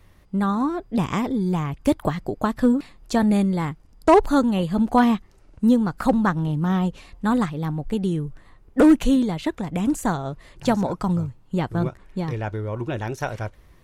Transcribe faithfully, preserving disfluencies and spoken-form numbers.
nó đã là kết quả của quá khứ, cho nên là tốt hơn ngày hôm qua nhưng mà không bằng ngày mai, nó lại là một cái điều đôi khi là rất là đáng sợ cho đáng mỗi sợ. con người. Dạ vâng. Dạ. Để làm điều đó đúng là đáng sợ thật.